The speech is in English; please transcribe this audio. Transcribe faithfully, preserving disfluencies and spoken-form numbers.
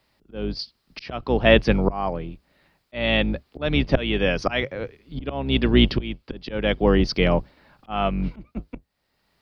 those chuckleheads in Raleigh. And let me tell you this, I uh, you don't need to retweet the Joe Deck worry scale. Um,